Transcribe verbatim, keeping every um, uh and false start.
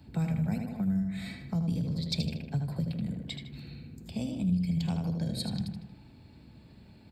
bottom right corner, I'll be able to take a quick note. Okay, and you can toggle those on.